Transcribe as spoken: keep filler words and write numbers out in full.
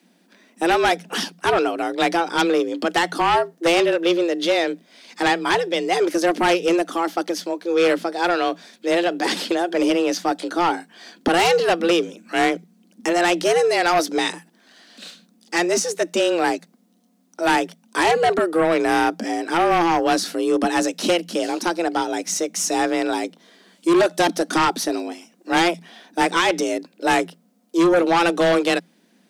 And I'm like, I don't know, dog. Like, I'm leaving. But that car, they ended up leaving the gym. And I might have been them because they're probably in the car fucking smoking weed or fucking, I don't know. They ended up backing up and hitting his fucking car. But I ended up leaving, right? And then I get in there and I was mad. And this is the thing, like, like, I remember growing up, and I don't know how it was for you, but as a kid, kid, I'm talking about like six, seven, like, you looked up to cops in a way, right? Like, I did. Like, you would want to go and get a